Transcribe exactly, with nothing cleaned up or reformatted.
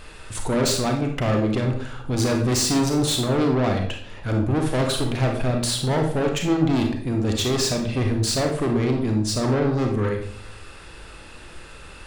Of course, like the ptarmigan, was at this season snowy white, and Blue Fox would have had small fortune indeed in the chase had he himself remained in summer livery.